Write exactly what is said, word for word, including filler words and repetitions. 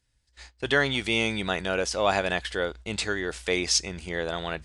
So during UVing, you might notice, oh, I have an extra interior face in here that I want to